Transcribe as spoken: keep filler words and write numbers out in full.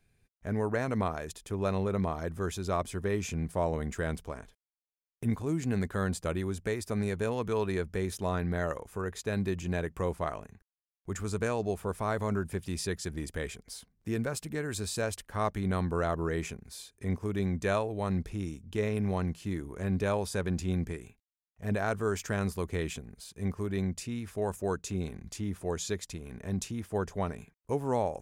and were randomized to lenalidomide versus observation following transplant. Inclusion in the current study was based on the availability of baseline marrow for extended genetic profiling, which was available for five hundred fifty-six of these patients. The investigators assessed copy number aberrations, including D E L one P, gain one Q, and D E L seventeen P, and adverse translocations, including T four fourteen, T four sixteen, and T four twenty. Overall,